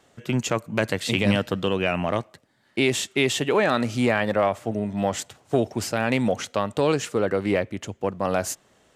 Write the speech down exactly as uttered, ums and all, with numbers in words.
csak betegség Igen. miatt a dolog elmaradt. És, és egy olyan hiányra fogunk most fókuszálni mostantól, és főleg a vé i pé csoportban lesz